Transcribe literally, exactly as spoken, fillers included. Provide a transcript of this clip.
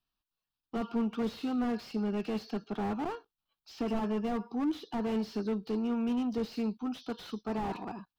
La puntuació màxima d'aquesta prova serà de deu punts havent-se d'obtenir un mínim de cinc punts per superar-la.